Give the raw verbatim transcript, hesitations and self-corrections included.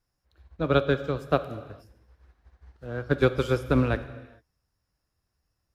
Dobra, to jeszcze ostatni test. Chodzi o to, że jestem lekki.